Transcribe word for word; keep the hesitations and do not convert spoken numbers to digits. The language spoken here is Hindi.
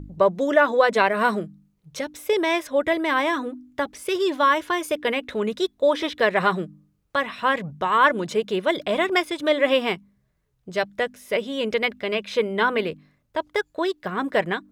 बबूला हुआ जा रहा हूँ। जब से मैं इस होटल में आया हूँ तब से ही वाई फाई से कनेक्ट होने की कोशिश कर रहा हूँ, पर हर बार मुझे केवल एरर मैसेज मिल रहे हैं। जब तक सही इंटरनेट कनेक्शन न मिले तब तक कोई काम करना